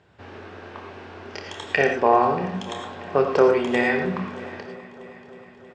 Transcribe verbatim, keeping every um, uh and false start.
Ebon, Autoriname,